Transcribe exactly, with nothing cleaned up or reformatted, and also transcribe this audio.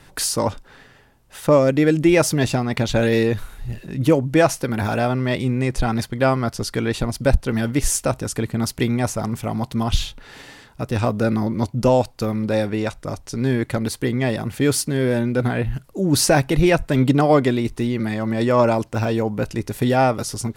också. För det är väl det som jag känner kanske är det jobbigaste med det här. Även om jag är inne i träningsprogrammet så skulle det kännas bättre om jag visste att jag skulle kunna springa sen framåt mars. Att jag hade något, något datum där jag vet att nu kan du springa igen. För just nu är den här osäkerheten gnager lite i mig om jag gör allt det här jobbet lite förgäves och sen